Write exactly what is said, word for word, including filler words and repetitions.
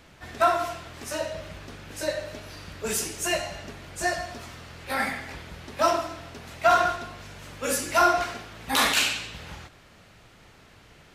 Come, sit, sit. Lucy, sit, sit. Come here. Come, come. Lucy, come.